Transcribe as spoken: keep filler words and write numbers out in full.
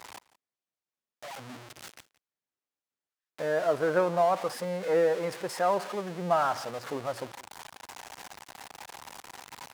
É, às vezes eu noto, assim, é, em especial os clubes de massa, nas clubes mais